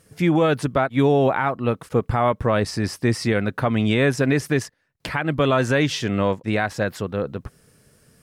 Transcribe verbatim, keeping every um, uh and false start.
A few words about your outlook for power prices this year and the coming years. And is this cannibalization of the assets or the... the...